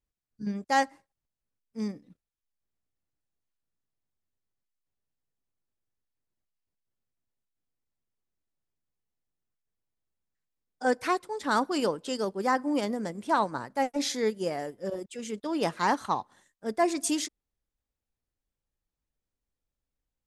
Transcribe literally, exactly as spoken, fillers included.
嗯，但嗯。呃，它通常会有这个国家公园的门票嘛，但是也呃，就是都也还好，呃，但是其实